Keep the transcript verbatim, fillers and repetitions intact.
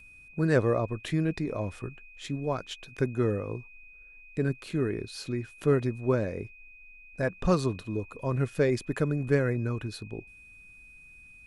Whenever opportunity offered, she watched the girl in a curiously furtive way, that puzzled look on her face becoming very noticeable.